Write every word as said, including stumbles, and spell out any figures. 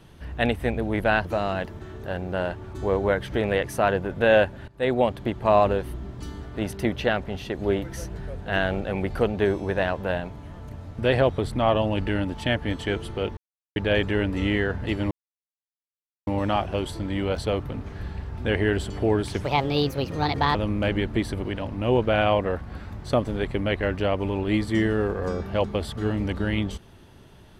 Anything that we've asked, and uh, we're, we're extremely excited that they they want to be part of these two championship weeks, and, and we couldn't do it without them. They help us not only during the championships, but every day during the year, even when we're not hosting the U S Open. They're here to support us. If we have needs, we run it by them. Maybe a piece of it we don't know about, or something that can make our job a little easier or help us groom the greens.